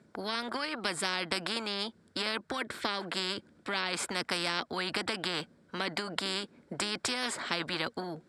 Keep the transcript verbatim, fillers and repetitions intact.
Wangoi ꯕꯖꯥꯔꯗꯒꯤꯅꯤ airport ꯐꯥꯎꯒꯤ ꯄ꯭ꯔꯥꯏꯁꯅ ꯀꯌꯥ ꯑꯣꯏꯒꯗꯒꯦ ꯃꯗꯨꯒꯤ ꯗꯤꯇꯦꯜꯁ ꯍꯥꯏꯕꯤꯔꯛꯎ꯫